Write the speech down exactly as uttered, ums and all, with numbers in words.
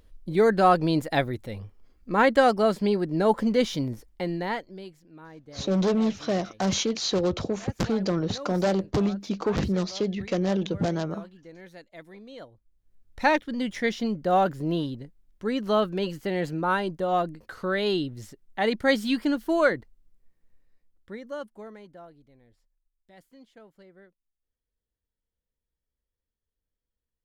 Your dog means everything. My dog loves me with no conditions, and that makes my day. Son demi-frère Achille se retrouve pris dans le scandale politico-financier du canal de Panama. Packed with nutrition dogs need, Breed Love makes dinners my dog craves at a price you can afford. Breed Love Gourmet Doggy Dinners. Best in show flavor.